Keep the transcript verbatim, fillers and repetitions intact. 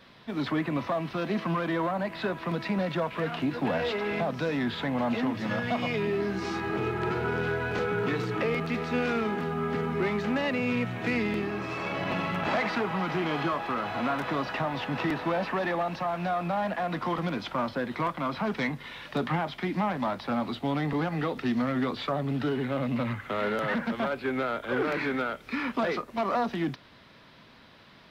This week in the Fun thirty from Radio one, excerpt from a teenage opera, Keith West. How dare you sing when I'm talking about? Yes, eighty-two brings many fears. Excerpt from a teenage opera, and that, of course, comes from Keith West. Radio one time now, nine and a quarter minutes past eight o'clock, and I was hoping that perhaps Pete Murray might turn up this morning, but we haven't got Pete Murray, we've got Simon D. Oh, no. I know. Imagine that. Imagine that. What, hey. What on earth are you doing?